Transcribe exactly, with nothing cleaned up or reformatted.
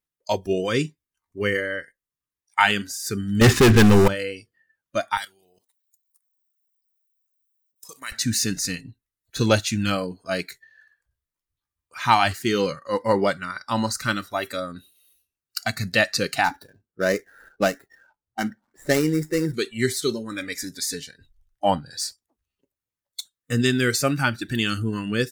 a boy where I am submissive in the way, but I will put my two cents in to let you know, like, how I feel or, or, or whatnot. Almost kind of like um, a cadet to a captain, right? Like, I'm saying these things, but you're still the one that makes a decision on this. And then there are sometimes, depending on who I'm with,